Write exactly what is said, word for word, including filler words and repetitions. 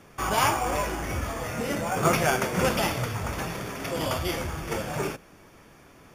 That? Okay. Put that. Hold on, here.